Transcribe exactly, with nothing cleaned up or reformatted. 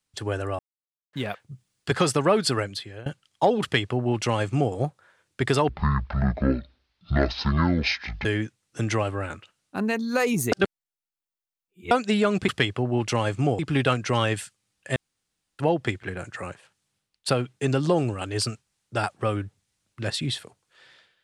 to where there are. Yeah. Because the roads are emptier, old people will drive more because old people have got nothing else to do than drive around. And they're lazy. Don't the young people will drive more? People who don't drive, and old people who don't drive. So in the long run, isn't that road less useful?